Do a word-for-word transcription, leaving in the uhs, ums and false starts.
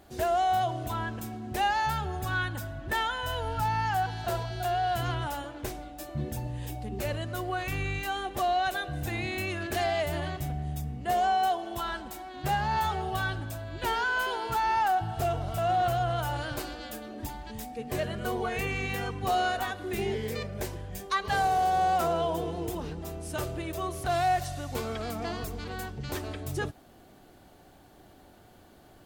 No one, no one, no one can get in the way of what I'm feeling. No one, no one, no one can get in the way of what I'm feeling. I know some people search the world to